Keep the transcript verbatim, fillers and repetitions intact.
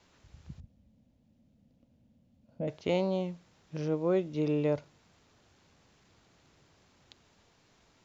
хотение живой дилер